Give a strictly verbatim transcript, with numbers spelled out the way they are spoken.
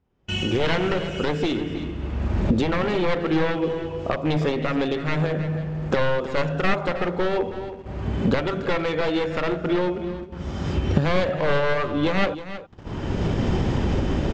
घेरंड ऋषि जिन्होंने यह प्रयोग अपनी संहिता में लिखा है। तो सहस्त्रार चक्र को जागृत करने का यह सरल प्रयोग है और यह